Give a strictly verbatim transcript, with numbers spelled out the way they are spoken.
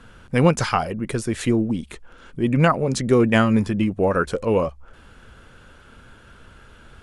They want to hide because they feel weak. They do not want to go down into deep water to Oa.